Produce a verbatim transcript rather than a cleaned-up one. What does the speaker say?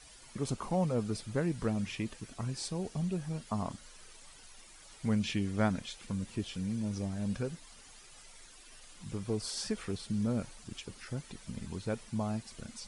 It was a corner of this very brown sheet that I saw under her arm, when she vanished from the kitchen as I entered. The vociferous mirth which attracted me was at my expense.